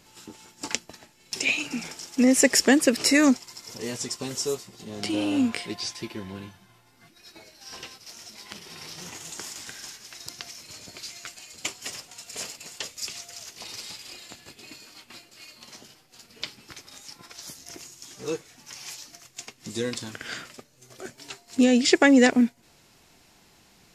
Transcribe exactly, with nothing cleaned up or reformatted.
Dang. And it's expensive too. Yeah, it's expensive. And, Dang. Uh, they just take your money. Hey, look. Dinner time. Yeah, you should buy me that one.